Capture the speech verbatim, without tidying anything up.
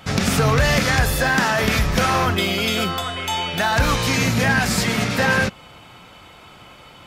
それが最後になる気がした